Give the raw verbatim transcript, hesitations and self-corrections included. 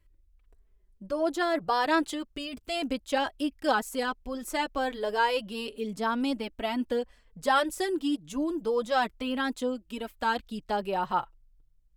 दो ज्हार बारां च पीड़तें बिच्चा इक आसेआ पुलसै पर लगाए गे इल्जामें दे परैंत्त जानसन गी जून दो ज्हार तेरां च गिरफ्तार कीता गेआ हा।